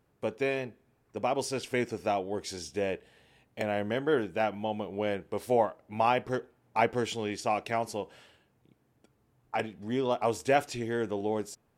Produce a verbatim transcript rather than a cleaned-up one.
But then the Bible says faith without works is dead. And I remember that moment when, before my per- I personally sought counsel, I realized I was deaf to hear the Lord's